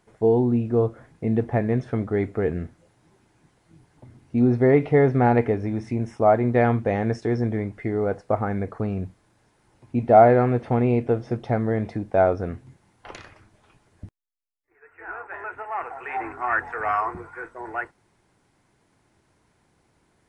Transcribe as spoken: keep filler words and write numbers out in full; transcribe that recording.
full legal independence from Great Britain. He was very charismatic, as he was seen sliding down banisters and doing pirouettes behind the Queen. He died on the twenty-eighth of September in two thousand. There's a lot of bleeding hearts around who just don't like